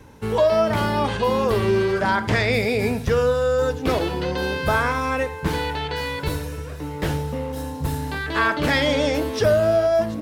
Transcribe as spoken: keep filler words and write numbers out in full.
What I heard, I can't judge nobody. I can't judge